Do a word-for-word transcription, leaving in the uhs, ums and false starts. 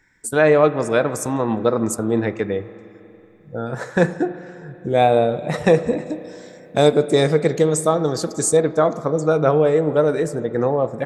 بس لا، هي وجبة صغيرة بس هم مجرد مسمينها كده يعني. آه. لا لا لا. انا كنت يعني فاكر كده، بس طبعا لما شفت السعر بتاعه قلت خلاص بقى، ده هو ايه مجرد اسم، لكن هو في